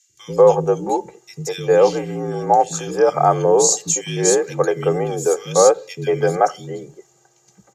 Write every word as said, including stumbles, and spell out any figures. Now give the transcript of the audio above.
Bordebouc était originellement plusieurs hameaux situés sur les communes de Fos et de Martigues.